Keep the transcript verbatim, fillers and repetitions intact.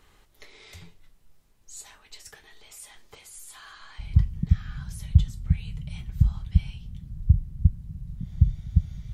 So we're just going to listen this side now, so just breathe in for me.